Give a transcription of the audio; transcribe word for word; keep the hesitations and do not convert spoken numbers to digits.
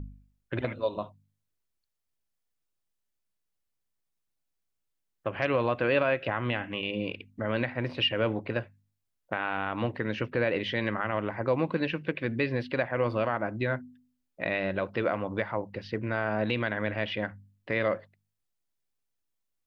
بجد والله. طب حلو والله. طب ايه رايك يا عم، يعني بما ان احنا لسه شباب وكده، فممكن نشوف كده القرشين اللي معانا ولا حاجه، وممكن نشوف فكره بيزنس كده حلوه صغيره على قدنا. آه لو تبقى مربحه وتكسبنا، ليه ما نعملهاش يعني؟ إنت ايه رايك؟